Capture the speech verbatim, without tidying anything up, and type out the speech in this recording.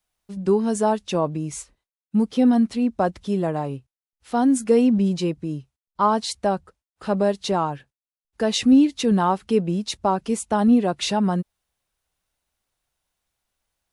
दो हज़ार चौबीस मुख्यमंत्री पद की लड़ाई, फंस गई बीजेपी। आज तक खबर चार। कश्मीर चुनाव के बीच पाकिस्तानी रक्षा मंत्री